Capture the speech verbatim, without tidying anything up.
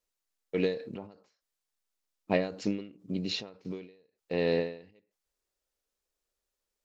Böyle rahat hayatımın gidişatı böyle, eee, hep